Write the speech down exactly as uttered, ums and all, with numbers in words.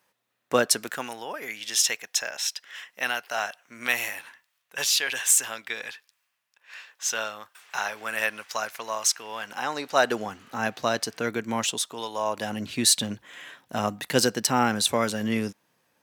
But to become a lawyer, you just take a test. And I thought, man, that sure does sound good. So I went ahead and applied for law school, and I only applied to one. I applied to Thurgood Marshall School of Law down in Houston uh, because at the time, as far as I knew,